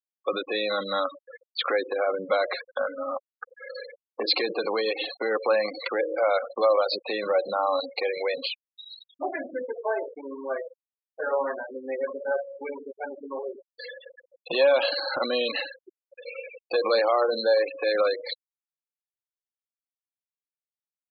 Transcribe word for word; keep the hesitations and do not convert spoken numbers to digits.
for the team, and uh, it's great to have him back. And uh, it's good that we we're playing great, uh, well as a team right now and getting wins. What is it to play a team like Carolina? I mean, they have the best winning defense in the league. Yeah, I mean, they play hard and they they like.